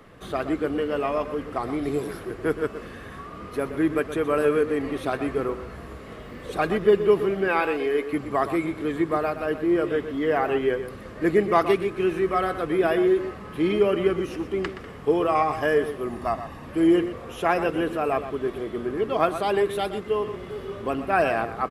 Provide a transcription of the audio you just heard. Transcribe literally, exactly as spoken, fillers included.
शादी करने के अलावा कोई काम ही नहीं है। जब भी बच्चे बड़े हुए तो इनकी शादी करो। शादी पे दो फिल्में आ रही हैं, एक बाके की क्रेजी बारात आई थी, अब एक ये आ रही है। लेकिन बाके की क्रेजी बारात अभी आई थी और ये अभी शूटिंग हो रहा है इस फिल्म का, तो ये शायद अगले साल आपको देखने को मिलेगा। तो हर साल एक शादी तो बनता है यार।